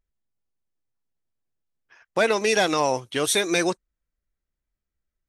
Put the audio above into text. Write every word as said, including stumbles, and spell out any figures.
Bueno, mira, no, yo sé, me gusta.